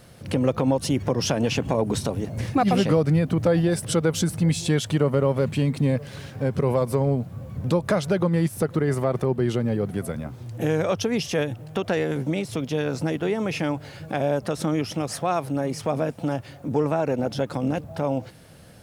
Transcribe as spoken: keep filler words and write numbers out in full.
lokomocji i poruszania się po Augustowie. I wygodnie tutaj jest, przede wszystkim ścieżki rowerowe pięknie prowadzą do każdego miejsca, które jest warte obejrzenia i odwiedzenia. E, oczywiście tutaj w miejscu, gdzie znajdujemy się, e, to są już no, sławne i sławetne bulwary nad rzeką Nettą.